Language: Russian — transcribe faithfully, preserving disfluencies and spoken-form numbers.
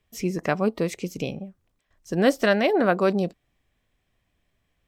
с языковой точки зрения. С одной стороны, новогодние